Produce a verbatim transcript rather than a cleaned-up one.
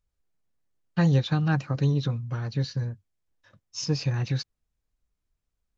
它也算辣条的一种吧，就是吃起来就是